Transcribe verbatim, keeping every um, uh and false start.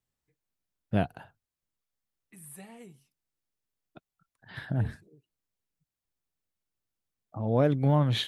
لا. ازاي؟ ماشي قول. هو الجمعة مش